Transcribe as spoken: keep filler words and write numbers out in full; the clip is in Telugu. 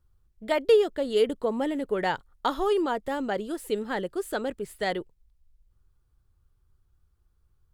గడ్డి యొక్క ఏడు కొమ్మలను కూడా అహోయ్ మాత మరియు సింహాలకు సమర్పిస్తారు.